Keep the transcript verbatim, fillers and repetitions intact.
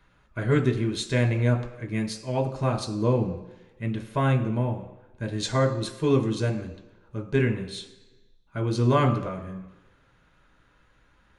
I heard that he was standing up against all the class alone and defying them all, that his heart was full of resentment, of bitterness. I was alarmed about him.